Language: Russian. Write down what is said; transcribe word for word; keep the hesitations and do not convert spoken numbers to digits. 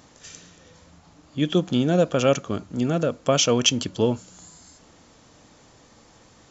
youtube мне не надо пожарку не надо паша очень тепло